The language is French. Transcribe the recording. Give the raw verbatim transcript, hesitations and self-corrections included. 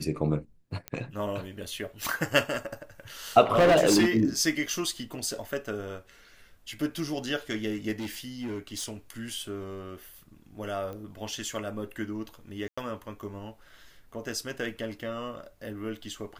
c'est quand même. Non, non, mais bien sûr. Après, Alors, tu là, sais, les- c'est quelque chose qui concerne. En fait, euh, tu peux toujours dire qu'il y a, il y a des filles euh, qui sont plus euh, voilà, branchées sur la mode que d'autres, mais il y a quand même un point commun. Quand elles se mettent avec quelqu'un, elles veulent qu'il soit